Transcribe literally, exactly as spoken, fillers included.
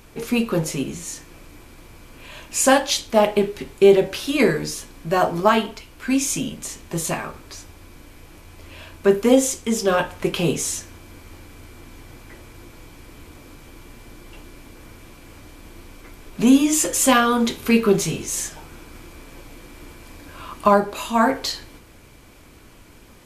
frequencies, such that it, it appears that light precedes the sounds. But this is not the case. These sound frequencies are part